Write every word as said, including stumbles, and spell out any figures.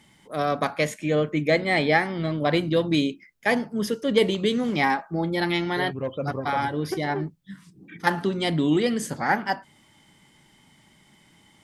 uh, pakai skill tiganya yang ngeluarin zombie. Kan musuh tuh jadi bingung ya mau nyerang yang mana, ya, broken, apa broken. Harus yang hantunya dulu yang diserang atau